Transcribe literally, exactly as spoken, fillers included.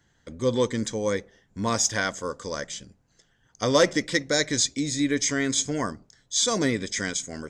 A good-looking toy, must-have for a collection. I like that Kickback is easy to transform. So many of the Transformers